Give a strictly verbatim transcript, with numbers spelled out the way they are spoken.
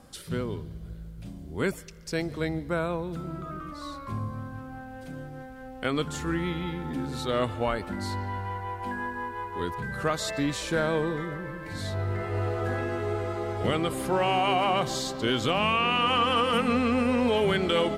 Filled with tinkling bells, and the trees are white with crusty shells. When the frost is on the window